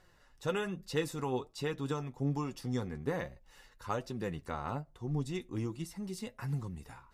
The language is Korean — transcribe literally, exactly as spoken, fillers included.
저는 재수로 재도전 공부 중이었는데 가을쯤 되니까 도무지 의욕이 생기지 않는 겁니다.